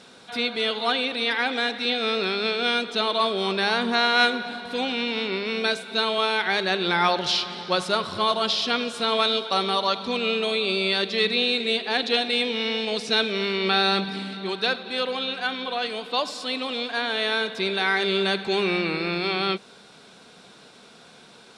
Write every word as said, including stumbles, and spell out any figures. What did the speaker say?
بغير عمد ترونها ثم استوى على العرش وسخر الشمس والقمر كل يجري لأجل مسمى يدبر الأمر يفصل الآيات لعلكم